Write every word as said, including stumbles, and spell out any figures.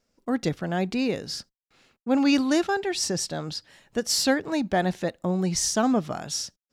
or different ideas. When we live under systems that certainly benefit only some of us,